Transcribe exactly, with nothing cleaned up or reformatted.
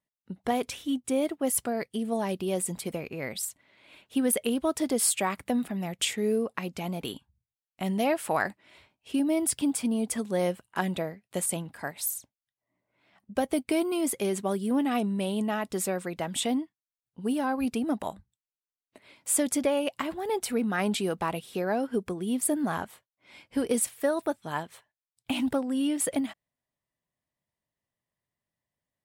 But he did whisper evil ideas into their ears. He was able to distract them from their true identity. And therefore, humans continue to live under the same curse. But the good news is, while you and I may not deserve redemption, we are redeemable. So today, I wanted to remind you about a hero who believes in love, who is filled with love, and believes in